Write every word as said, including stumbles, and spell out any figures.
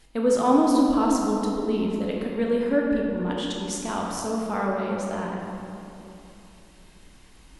It was almost impossible to believe that it could really hurt people much to be scalped so far away as that.